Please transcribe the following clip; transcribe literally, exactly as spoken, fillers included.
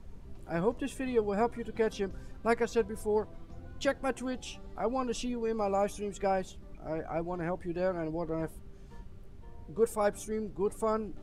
I hope this video will help you to catch him. Like I said before, check my Twitch. I want to see you in my live streams, guys. I, I want to help you there, and I want to have good vibe stream, good fun,